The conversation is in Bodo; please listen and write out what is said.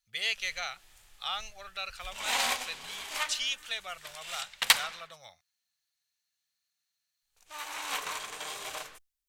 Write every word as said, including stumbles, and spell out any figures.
बे केकआ आं अर्डार खालामनाय चकलेटनि थि फ्लेभार नङाब्ला जारला दङ।